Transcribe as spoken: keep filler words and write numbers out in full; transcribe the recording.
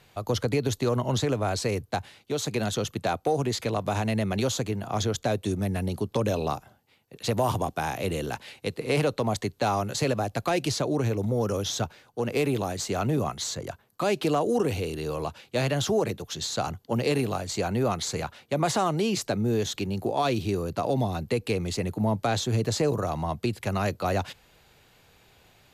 Koska tietysti on, on selvää se, että jossakin asioissa pitää pohdiskella vähän enemmän, jossakin asioissa täytyy mennä niin kuin todella se vahva pää edellä. Et ehdottomasti tämä on selvää, että kaikissa urheilumuodoissa on erilaisia nyansseja. Kaikilla urheilijoilla ja heidän suorituksissaan on erilaisia nyansseja. Ja mä saan niistä myöskin niin kuin aihioita omaan tekemiseen, kun mä oon päässyt heitä seuraamaan pitkän aikaa. Ja